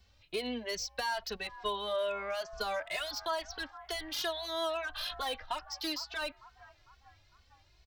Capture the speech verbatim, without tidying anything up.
In this battle before us, our arrows fly swift and sure, like hawks to strike